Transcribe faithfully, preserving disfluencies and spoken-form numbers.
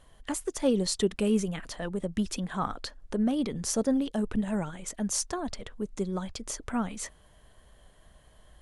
As the tailor stood gazing at her with a beating heart, the maiden suddenly opened her eyes and started with delighted surprise.